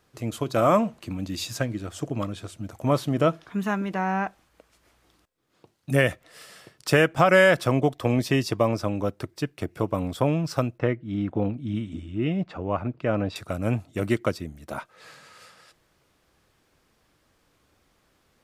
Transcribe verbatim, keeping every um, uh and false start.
소장 김은지 시사인기자 수고 많으셨습니다. 고맙습니다. 감사합니다. 네, 제팔 회 전국 동시지방선거 특집 개표방송 선택 이천이십이 저와 함께하는 시간은 여기까지입니다.